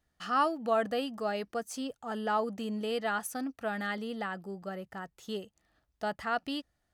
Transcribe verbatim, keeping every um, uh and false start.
भाउ बढ्दै गएपछि अलाउद्दिनले रासन प्रणाली लागु गरेका थिए, तथापि,